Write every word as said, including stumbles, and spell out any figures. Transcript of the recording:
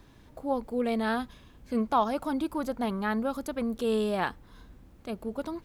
คู่กับกูเลยนะถึงต่อให้คนที่กูจะแต่งงานด้วยเขาจะเป็นเกย์อะแต่กูก็ต้อง